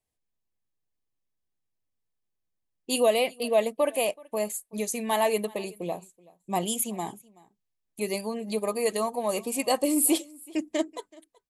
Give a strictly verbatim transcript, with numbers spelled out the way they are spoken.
Igual es, igual es porque, pues, yo soy mala viendo películas. Malísima. Yo tengo un, yo creo que yo tengo como déficit de atención.